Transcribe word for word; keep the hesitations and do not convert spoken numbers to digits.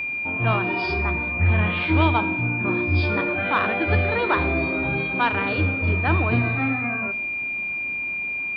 Точно, хорошо вам, точно. Парк закрывай. Пора идти домой.